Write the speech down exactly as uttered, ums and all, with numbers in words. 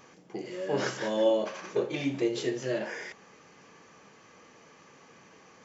yeah for for ill intentions lah